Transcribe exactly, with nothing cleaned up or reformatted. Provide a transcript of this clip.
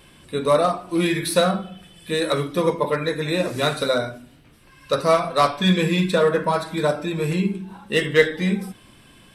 के द्वारा e rickshaw के अभियुक्तों को पकड़ने के लिए अभियान चलाया तथा रात्रि में ही चार बटे पांच की रात्रि में ही एक व्यक्ति